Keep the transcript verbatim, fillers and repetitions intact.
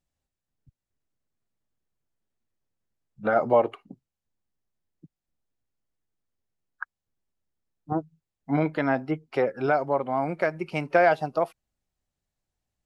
لا برضو. ممكن اديك، لا برضو ممكن اديك هنتاي عشان توفر.